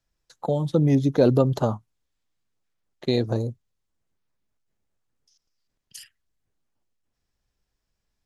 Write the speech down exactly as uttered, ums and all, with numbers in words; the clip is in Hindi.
कौन सा म्यूजिक एल्बम था? के भाई।